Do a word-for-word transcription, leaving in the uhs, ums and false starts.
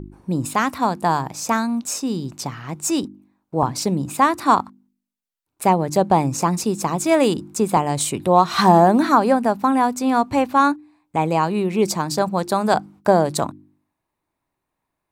米萨头的香气札记，我是米萨头。在我这本香气札记里，记载了许多很好用的芳疗精油配方，来疗愈日常生活中的各种